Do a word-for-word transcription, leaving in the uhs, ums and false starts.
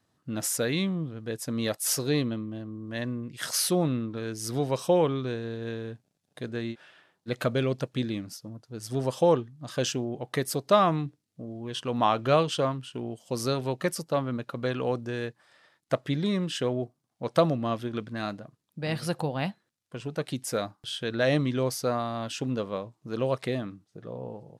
נשאים, ובעצם מייצרים, הם, הם מעין אחסון לזבוב החול, כדי לקבל עוד טפילים. זאת אומרת, וזבוב החול, אחרי שהוא עוקץ אותם, הוא, יש לו מאגר שם, שהוא חוזר ועוקץ אותם, ומקבל עוד טפילים, שאותם הוא מעביר לבני האדם. באיך זה קורה? פשוט עקיצה, שלהם היא לא עושה שום דבר. זה לא רק הם, זה לא...